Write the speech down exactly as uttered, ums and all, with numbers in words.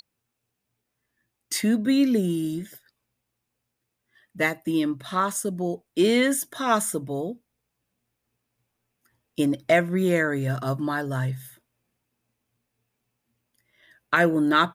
to believe that the impossible is possible in every area of my life. I will not